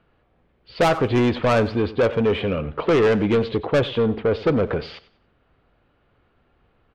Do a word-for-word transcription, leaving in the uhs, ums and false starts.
Socrates finds this definition unclear and begins to question Thrasymachus.